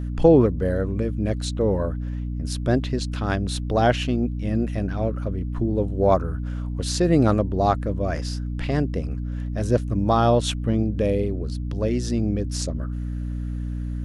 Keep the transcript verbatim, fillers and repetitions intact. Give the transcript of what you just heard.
polar bear lived next door and spent his time splashing in and out of a pool of water or sitting on a block of ice, panting as if the mild spring day was blazing midsummer.